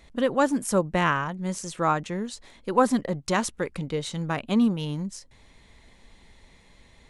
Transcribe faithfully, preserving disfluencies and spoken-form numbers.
But it wasn't so bad, Missus Rogers. It wasn't a desperate condition by any means.